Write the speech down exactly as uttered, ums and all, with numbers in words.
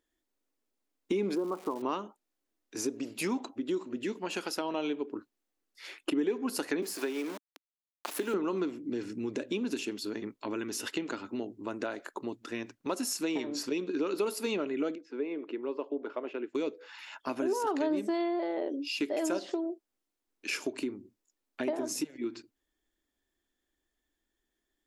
אם זה מה שהוא אמר, זה בדיוק, בדיוק, בדיוק מה שחסר עונה לליברפול. כי בליברפול שחקנים שבעים, אפילו הם לא מודעים לזה שהם שבעים, אבל הם משחקים ככה, כמו ון דייק, כמו טרנט. מה זה שבעים? שבעים, זה לא שבעים, אני לא אגיד שבעים, כי הם לא זכו בחמש אליפויות, אבל זה שחקנים שקצת שחוקים. האינטנסיביות.